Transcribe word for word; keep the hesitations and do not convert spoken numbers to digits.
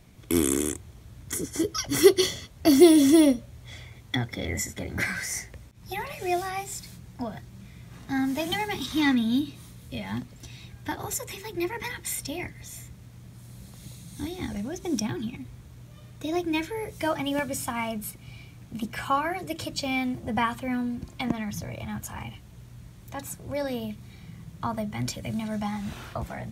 Okay, this is getting gross. You know what I realized? What? Um, they've never met Hammy. Yeah. But also, they've, like, never been upstairs. Oh, yeah, they've always been down here. They, like, never go anywhere besides the car, the kitchen, the bathroom, and the nursery and outside. That's really all they've been to. They've never been over